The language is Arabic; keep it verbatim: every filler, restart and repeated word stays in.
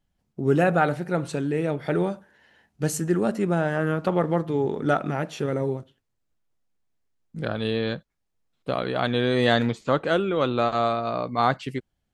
ولعبة على فكرة مسلية وحلوة. بس دلوقتي بقى يعني يعتبر برضو لا، ما عادش بقى الأول. يعني يعني يعني مستواك قل ولا ما عادش فيه؟